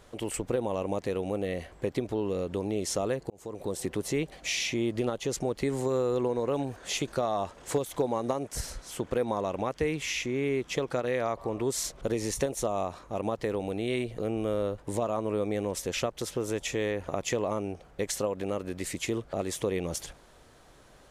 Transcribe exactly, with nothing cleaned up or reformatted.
Comandantul Suprem al Armatei Române pe timpul domniei sale, conform Constituției, și din acest motiv îl onorăm și ca fost comandant suprem al armatei și cel care a condus rezistența Armatei României în vara anului o mie nouă sute șaptesprezece, acel an extraordinar de dificil al istoriei noastre.